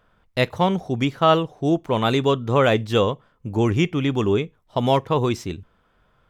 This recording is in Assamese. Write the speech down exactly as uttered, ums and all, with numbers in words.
এখন সুবিশাল, সুপ্ৰণালীবদ্ধ ৰাজ্য গঢ়ি তুলিবলৈ সমৰ্থ হৈছিল।